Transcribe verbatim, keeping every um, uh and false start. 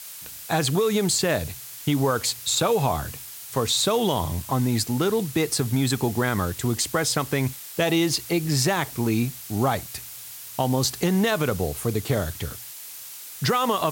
As William said, he works so hard for so long on these little bits of musical grammar to express something that is exactly right, almost inevitable for the character. Drama, of